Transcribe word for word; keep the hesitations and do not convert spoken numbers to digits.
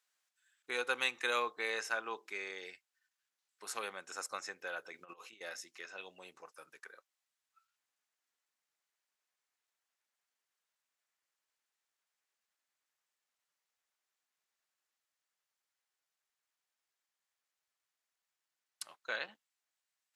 Que yo también creo que es algo que, pues obviamente estás consciente de la tecnología, así que es algo muy importante, creo. Ok.